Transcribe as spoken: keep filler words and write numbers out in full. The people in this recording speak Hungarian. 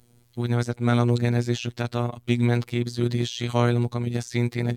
úgynevezett melanogenezésük, tehát a pigment képződési hajlamok, ami ugye szintén egy